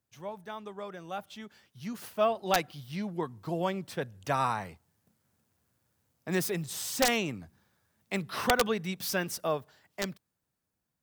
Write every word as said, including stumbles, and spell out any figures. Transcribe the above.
drove down the road and left you, you felt like you were going to die. And this insane, incredibly deep sense of emptiness.